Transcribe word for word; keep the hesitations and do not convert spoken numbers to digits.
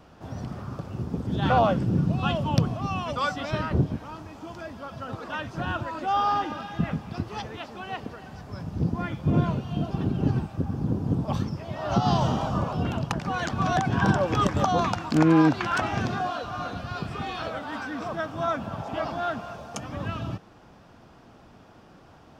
Five. Play forward. Good decision. Go travel, Joy! Yes, got it. Great ball. Mm. Step one. Step one.